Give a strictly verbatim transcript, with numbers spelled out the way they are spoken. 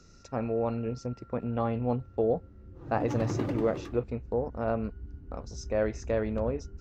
time one hundred seventy point nine one four. That is an S C P we're actually looking for. Um, that was a scary, scary noise.